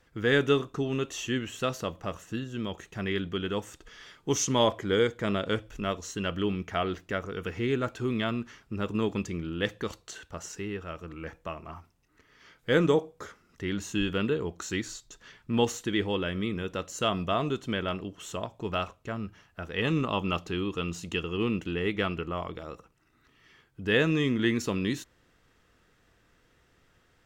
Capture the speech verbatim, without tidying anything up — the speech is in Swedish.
Väderkornet tjusas av parfym och kanelbulledoft och smaklökarna öppnar sina blomkalkar över hela tungan när någonting läckert passerar läpparna. Ändock, till syvende och sist, måste vi hålla i minnet att sambandet mellan orsak och verkan är en av naturens grundläggande lagar. Den yngling som nyss